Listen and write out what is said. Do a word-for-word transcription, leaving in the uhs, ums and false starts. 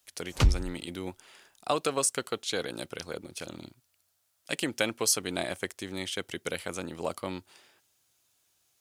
ktorí tam za nimi idú, autovoz kočiar je neprehliadnutelný. Akým ten pôsobí najefektívnejšie pri prechádzaní vlakom,